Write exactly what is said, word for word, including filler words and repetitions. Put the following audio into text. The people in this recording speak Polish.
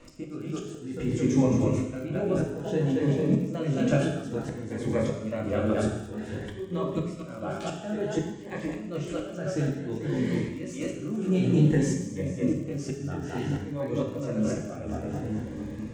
Przyłącz, łącz. Słuchajcie, ja do nas. No, czy aktywność zasypku jest równie intensywna.